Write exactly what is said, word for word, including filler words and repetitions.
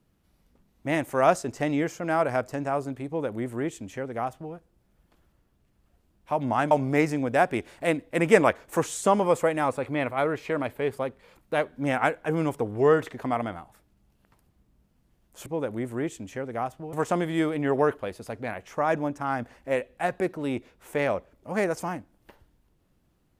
Man, for us in ten years from now to have ten thousand people that we've reached and share the gospel with, how, mind, how amazing would that be? And and again, like for some of us right now, it's like, man, if I were to share my faith like that, man, I, I don't even know if the words could come out of my mouth. People that we've reached and share the gospel with. For some of you in your workplace, it's like, man, I tried one time, it epically failed. Okay, that's fine.